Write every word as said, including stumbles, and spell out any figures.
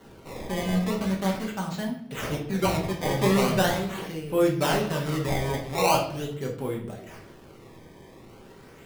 Une fois qu'on est passé, je pensais. C'est plus gonflé. Pas eu de baisse. Pas eu de baisse, ça veut dire qu'on va croire plus que pas eu de baisse.